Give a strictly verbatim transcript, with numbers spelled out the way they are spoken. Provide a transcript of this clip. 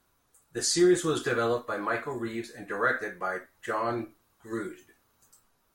The series was developed by Michael Reaves and directed by Jon Greuge.